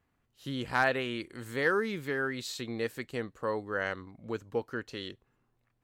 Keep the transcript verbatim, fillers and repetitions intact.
he had a very, very significant program with Booker T.